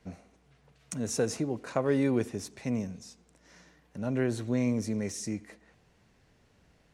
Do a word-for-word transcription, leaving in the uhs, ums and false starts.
And it says, he will cover you with his pinions, and under his wings you may seek